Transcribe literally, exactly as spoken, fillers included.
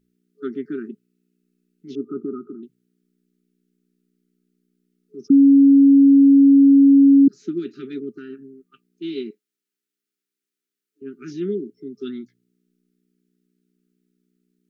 かけくらい、にじゅっかけらくらい。すごい食べ応えもあって、味も本当に